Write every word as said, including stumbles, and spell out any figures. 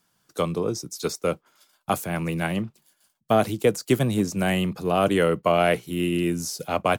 gondolas. It's just a, a family name. But he gets given his name Palladio by his uh, by